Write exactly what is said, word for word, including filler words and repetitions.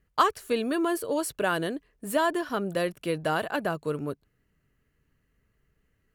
اَتھ فِلمہِ منٛز اوس پرانَن زِیٛادٕ ہمدرد کِردار ادا کوٚرمُت۔